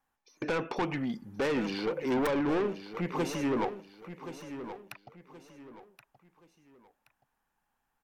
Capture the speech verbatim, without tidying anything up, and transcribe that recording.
C'est un produit belge et wallon plus précisément. Plus précisément. Plus précisément. Plus précisément.